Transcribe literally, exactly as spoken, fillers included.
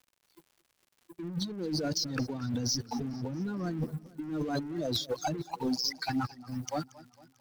Imbyino za Kinyarwanda zikundwa na ba nyirazo ariko zikanakundwa